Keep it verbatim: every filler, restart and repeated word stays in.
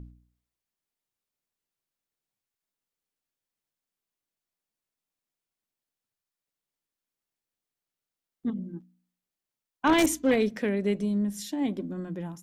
Hı hı. Icebreaker dediğimiz şey gibi mi biraz?